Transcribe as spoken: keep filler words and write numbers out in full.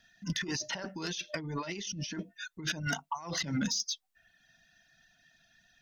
to establish a relationship with an alchemist.